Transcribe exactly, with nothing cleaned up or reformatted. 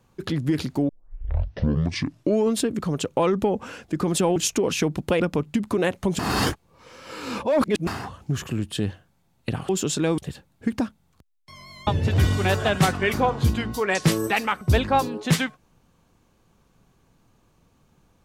virkelig, virkelig gode. Vi kommer til Odense, vi kommer til Aalborg, vi kommer til et stort show på Bremer på dybgodnat punktum d k. Okay. Nu skal du lytte til et afsnit, og så laver vi lidt. Hyg dig. Velkommen til Dybgodnat Danmark. Velkommen til Dybgodnat Danmark. Velkommen til Dyb...